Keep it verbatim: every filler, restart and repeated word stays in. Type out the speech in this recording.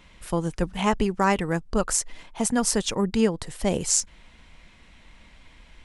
that the happy writer of books has no such ordeal to face.